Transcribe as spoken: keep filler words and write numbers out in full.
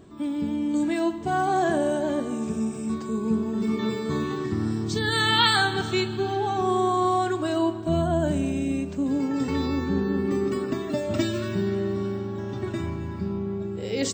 no meu peito, já me ficou no meu peito este